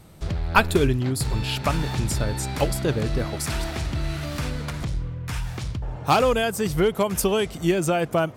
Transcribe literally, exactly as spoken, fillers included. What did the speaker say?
Aktuelle News und spannende Insights aus der Welt der Haustechnik. Hallo und herzlich willkommen zurück. Ihr seid beim